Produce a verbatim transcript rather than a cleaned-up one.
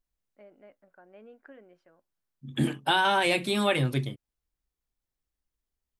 え、ね、なんか寝に来るんでしょ？ああ、夜勤終わりの時に。